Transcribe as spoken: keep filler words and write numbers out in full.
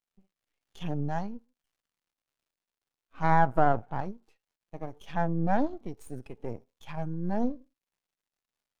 can I have a bite? だから can I で続けて can I